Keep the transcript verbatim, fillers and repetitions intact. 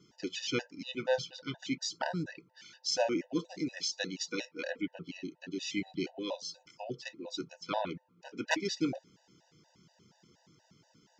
to show that the universe was actually expanding. So it wasn't in a steady state that everybody had assumed it was, thought it was at the time. But the biggest